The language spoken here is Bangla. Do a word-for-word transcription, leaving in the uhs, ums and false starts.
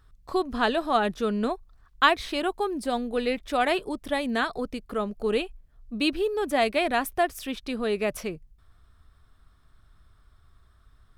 খুব ভালো হওয়ার জন্য আর সেরকম জঙ্গলের চড়াই উৎরাই না অতিক্রম করে বিভিন্ন জায়গায় রাস্তার সৃষ্টি হয়ে গেছে।